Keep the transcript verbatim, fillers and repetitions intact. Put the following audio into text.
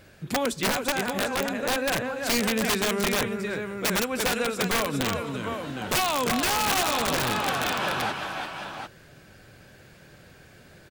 Post, you have that? See if it is ever again. Wait a minute, what's that there at the bottom now? Oh, no!